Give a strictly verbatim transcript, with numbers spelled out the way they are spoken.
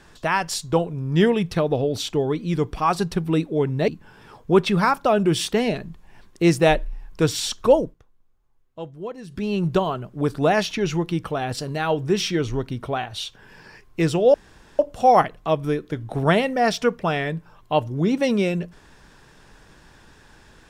Stats don't nearly tell the whole story, either positively or negatively. What you have to understand is that the scope of what is being done with last year's rookie class and now this year's rookie class is all part of the, the grand master plan of weaving in